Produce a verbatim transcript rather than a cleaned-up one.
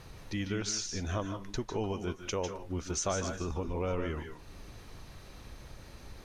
Dealers in Hamm took over the job with a sizable honorarium.